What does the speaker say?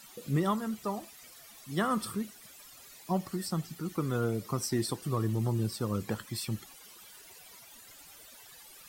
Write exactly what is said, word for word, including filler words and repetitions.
Mais en même temps, il y a un truc en plus un petit peu comme euh, quand c'est surtout dans les moments bien sûr euh, percussion.